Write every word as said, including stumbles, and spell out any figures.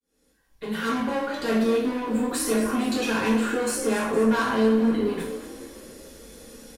In Hamburg dagegen wuchs der politische Einfluss der Oberalten in den